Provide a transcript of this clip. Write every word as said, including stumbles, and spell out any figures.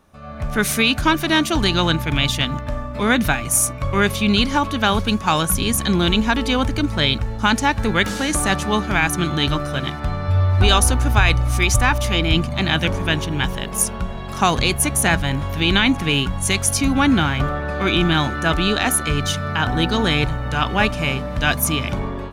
For free confidential legal information or advice, or if you need help developing policies and learning how to deal with a complaint, contact the Workplace Sexual Harassment Legal Clinic. We also provide free staff training and other prevention methods. Call eight six seven, three nine three, six two one nine or email w s h at legal aid dot y k dot c a.